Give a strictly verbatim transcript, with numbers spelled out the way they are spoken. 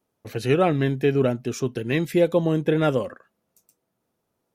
profesionalmente durante su tenencia como entrenador.